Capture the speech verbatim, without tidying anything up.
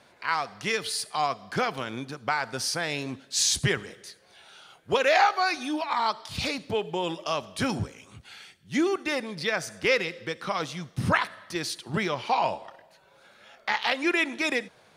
Our gifts are governed by the same Spirit. Whatever you are capable of doing, you didn't just get it because you practiced real hard. And you didn't get it